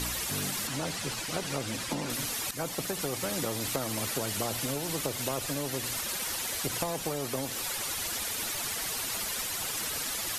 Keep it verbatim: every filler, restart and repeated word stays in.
That's just, that doesn't sound, that particular thing doesn't sound much like bossa nova, because bossa nova guitar players don't